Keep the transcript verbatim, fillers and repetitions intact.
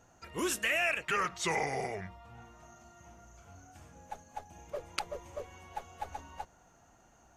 Who's there? Get some!